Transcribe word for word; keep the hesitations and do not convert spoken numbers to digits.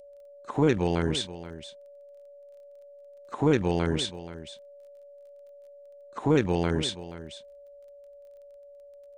Quibblers. Quibblers. Quibblers. Quibblers.